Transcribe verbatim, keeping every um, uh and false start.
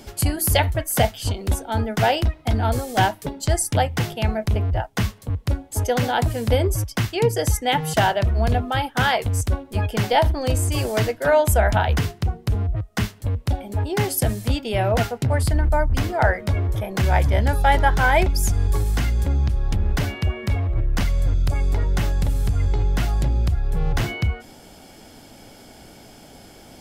two separate sections on the right and on the left, just like the camera picked up. Still not convinced? Here's a snapshot of one of my hives. You can definitely see where the girls are hiding. And here's some video of a portion of our bee yard. Can you identify the hives?